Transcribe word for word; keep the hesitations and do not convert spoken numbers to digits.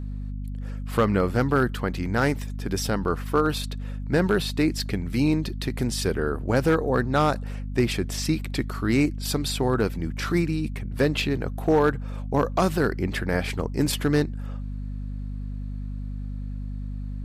From November twenty-ninth to December first, member states convened to consider whether or not they should seek to create some sort of new treaty, convention, accord, or other international instrument